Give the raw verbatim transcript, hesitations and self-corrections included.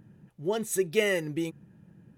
once again being